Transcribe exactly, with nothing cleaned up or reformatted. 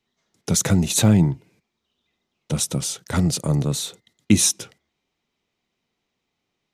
Das kann nicht sein, dass das ganz anders ist.